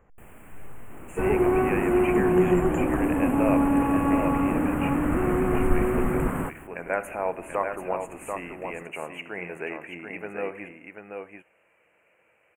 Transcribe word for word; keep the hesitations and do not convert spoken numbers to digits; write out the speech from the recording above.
And that's how the doctor wants to see the image on screen as A P, even though he's even though he's